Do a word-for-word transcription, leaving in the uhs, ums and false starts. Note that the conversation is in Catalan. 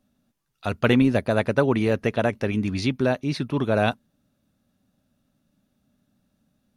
El premi de cada categoria té caràcter indivisible i s'atorgarà